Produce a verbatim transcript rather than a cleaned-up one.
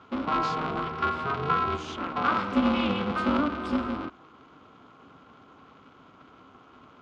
Maşallah kafama düşer, ah dileğim tuttu.